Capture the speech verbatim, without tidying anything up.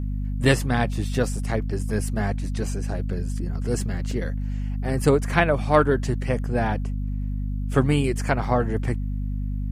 this match is just as hyped as this match is just as hyped as, you know, this match here. And so it's kind of harder to pick that. For me, it's kind of harder to pick